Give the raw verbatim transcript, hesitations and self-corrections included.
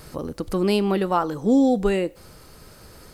Тобто вони їм малювали губи,